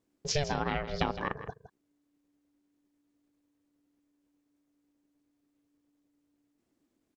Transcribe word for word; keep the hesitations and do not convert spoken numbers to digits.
新手还是比较难的。